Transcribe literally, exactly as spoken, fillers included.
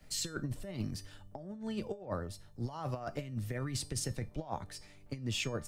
certain things. Only ores, lava, and very specific blocks. In the short